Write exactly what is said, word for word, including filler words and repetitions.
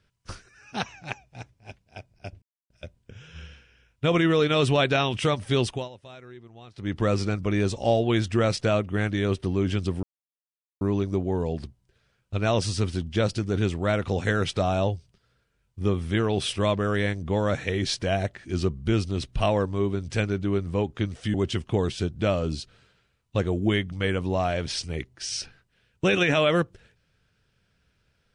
Nobody really knows why Donald Trump feels qualified or even wants to be president, but he has always dressed out grandiose delusions of ruling the world. Analysis have suggested that his radical hairstyle, the virile strawberry Angora haystack, is a business power move intended to invoke confusion, which of course it does, like a wig made of live snakes. Lately, however,